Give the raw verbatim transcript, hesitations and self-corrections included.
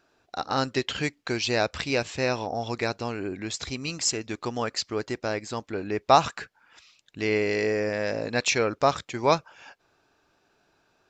Un des trucs que j'ai appris à faire en regardant le, le streaming, c'est de comment exploiter par exemple les parcs, les natural parks, tu vois.